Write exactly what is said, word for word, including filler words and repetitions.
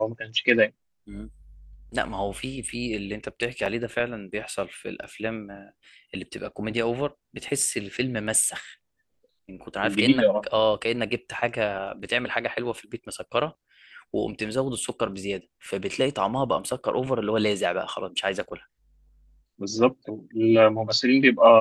هو ما كانش كده يعني. مم. لا، ما هو في في اللي انت بتحكي عليه ده فعلا بيحصل في الافلام، آه، اللي بتبقى كوميديا اوفر، بتحس الفيلم مسخ من كنت عارف الجديدة كانك اه. اه كانك جبت حاجه بتعمل حاجه حلوه في البيت مسكره، وقمت مزود السكر بزياده، فبتلاقي طعمها بقى مسكر اوفر، اللي هو لاذع بقى خلاص مش عايز اكلها. بالظبط. الممثلين بيبقى